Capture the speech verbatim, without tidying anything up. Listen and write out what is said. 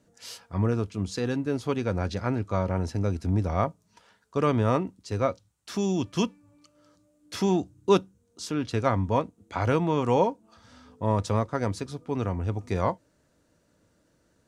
아무래도 좀 세련된 소리가 나지 않을까라는 생각이 듭니다. 그러면 제가 투둣, 투읒을 제가 한번 발음으로 어, 정확하게 한번 색소폰으로 한번 해볼게요.